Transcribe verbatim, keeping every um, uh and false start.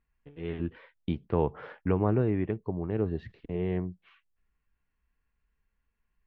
él y todo. Lo malo de vivir en comuneros es que